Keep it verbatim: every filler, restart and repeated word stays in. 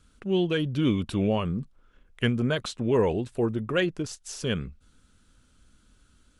What will they do to one in the next world for the greatest sin?